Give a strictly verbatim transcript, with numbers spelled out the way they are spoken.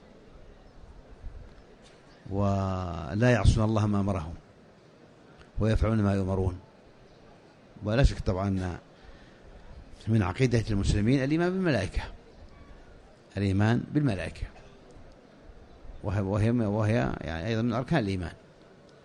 ولا يعصون الله ما أمرهم ويفعلون ما يؤمرون. ولا شك طبعا من عقيدة المسلمين الإيمان بالملائكة، الإيمان بالملائكة وهي, وهي, وهي يعني أيضا من أركان الإيمان.